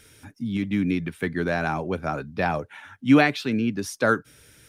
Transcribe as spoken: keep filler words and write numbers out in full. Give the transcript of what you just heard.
you do need to figure that out without a doubt. You actually need to start